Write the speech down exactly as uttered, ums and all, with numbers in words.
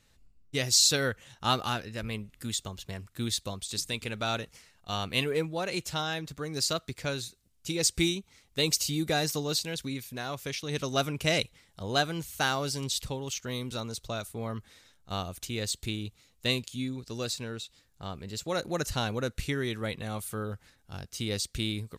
Yes, sir. Um, I, I mean, goosebumps, man. Goosebumps just thinking about it. Um, and, and what a time to bring this up, because T S P, thanks to you guys, the listeners, we've now officially hit eleven K. eleven thousand total streams on this platform uh, of T S P. Thank you, the listeners. Um, and just what a, what a time, what a period right now for uh, T S P.